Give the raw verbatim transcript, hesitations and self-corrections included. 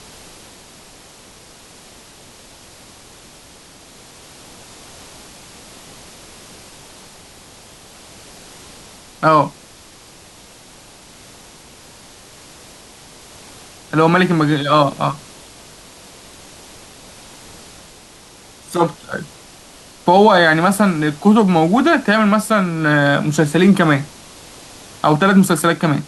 اه، اللي هو ملك المجال، اه اه. بالظبط. فهو يعني مثلا الكتب موجودة، تعمل مثلا آه، مسلسلين كمان، أو ثلاث مسلسلات كمان.